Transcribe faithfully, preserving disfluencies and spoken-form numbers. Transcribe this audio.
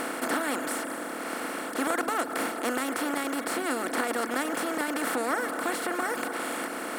times. He wrote a book in nineteen ninety-two titled nineteen ninety-four, question mark,